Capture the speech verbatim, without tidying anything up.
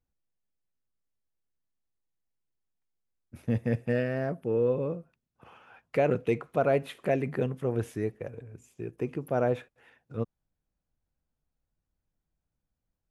É, pô. Cara, eu tenho que parar de ficar ligando pra você, cara. Você tem que parar. de- Eu-